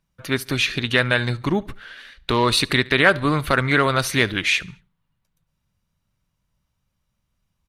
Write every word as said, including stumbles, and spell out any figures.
соответствующих региональных групп, то секретариат был информирован о следующем.